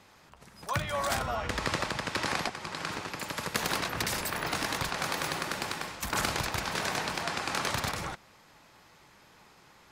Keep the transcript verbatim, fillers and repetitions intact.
One of your allies.